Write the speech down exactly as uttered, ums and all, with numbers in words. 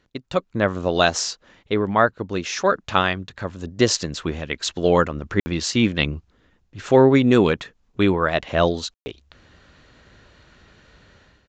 It took, nevertheless, a remarkably short time to cover the distance we had explored on the previous evening. Before we knew it, we were at Hell's Gate.